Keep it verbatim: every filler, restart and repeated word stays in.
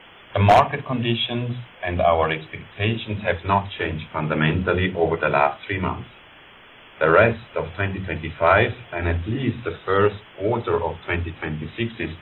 The market conditions and our expectations have not changed fundamentally over the last three months. The rest of twenty twenty-five and at least the first quarter of twenty twenty-six is